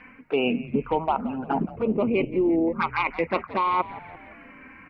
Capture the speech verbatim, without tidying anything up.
เป็นมีความหวังเนาะเพิ่นก็เฮ็ดอยู่หากอาจจะซับซ้ำ